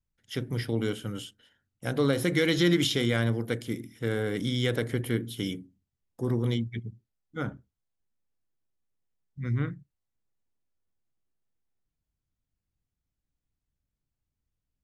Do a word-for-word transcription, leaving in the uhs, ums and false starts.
çıkmış oluyorsunuz. Yani dolayısıyla göreceli bir şey yani buradaki e, iyi ya da kötü şeyi. Grubun iyi kötü. Değil mi? Hı hı.